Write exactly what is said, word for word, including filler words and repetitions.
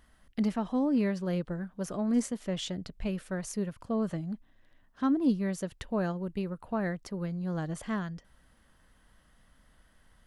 And if a whole year's labor was only sufficient to pay for a suit of clothing, how many years of toil would be required to win Yoletta's hand?